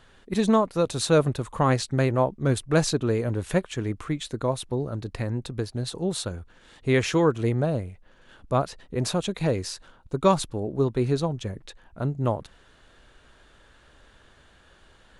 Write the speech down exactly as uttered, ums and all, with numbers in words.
It is not that a servant of Christ may not most blessedly and effectually preach the gospel and attend to business also. He assuredly may. But in such a case, the gospel will be his object, and not